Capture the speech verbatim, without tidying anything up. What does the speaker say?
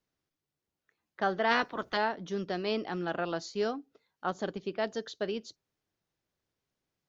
Caldrà aportar, juntament amb la relació, els certificats expedits